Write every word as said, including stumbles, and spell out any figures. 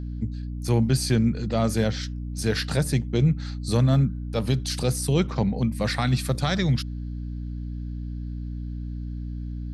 so ein bisschen da sehr, sehr stressig bin, sondern da wird Stress zurückkommen und wahrscheinlich Verteidigung.